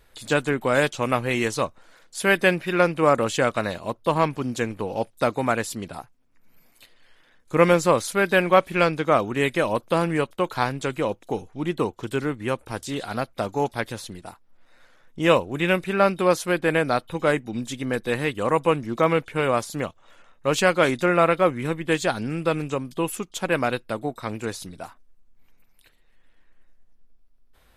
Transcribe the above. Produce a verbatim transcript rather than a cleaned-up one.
기자들과의 전화회의에서 스웨덴, 핀란드와 러시아 간에 어떠한 분쟁도 없다고 말했습니다. 그러면서 스웨덴과 핀란드가 우리에게 어떠한 위협도 가한 적이 없고 우리도 그들을 위협하지 않았다고 밝혔습니다. 이어 우리는 핀란드와 스웨덴의 나토 가입 움직임에 대해 여러 번 유감을 표해왔으며 러시아가 이들 나라가 위협이 되지 않는다는 점도 수차례 말했다고 강조했습니다.